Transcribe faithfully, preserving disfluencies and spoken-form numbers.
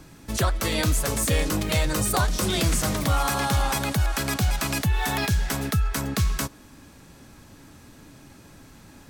Jotlıyımsın sen, menin soçlıyımsın var.